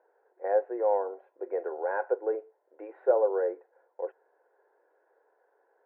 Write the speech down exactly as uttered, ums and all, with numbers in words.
as the arms begin to rapidly decelerate or